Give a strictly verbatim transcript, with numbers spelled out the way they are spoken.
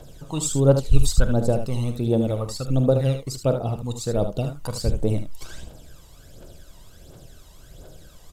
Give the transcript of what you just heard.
कोई सूरत हिफ्ज़ करना चाहते हैं तो यह मेरा व्हाट्सएप नंबर है, इस पर आप मुझसे रब्ता कर सकते हैं।